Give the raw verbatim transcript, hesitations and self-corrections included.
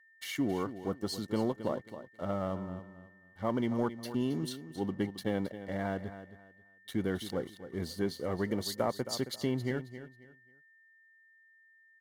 sure what this is going to look like. Um, how many more teams will the Big Ten add to their slate? Is this, are we going to stop at sixteen here?